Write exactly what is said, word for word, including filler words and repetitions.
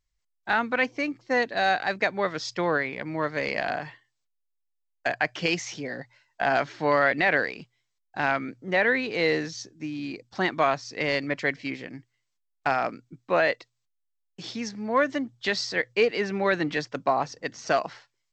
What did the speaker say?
Um, but I think that uh, I've got more of a story, and more of a uh, a case here uh, for Nettery. Um, Nettery is the plant boss in Metroid Fusion, um, but he's more than just. It is more than just the boss itself.